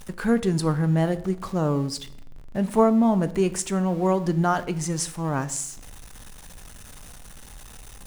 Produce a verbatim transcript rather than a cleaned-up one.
The curtains were hermetically closed, and for a moment the external world did not exist for us.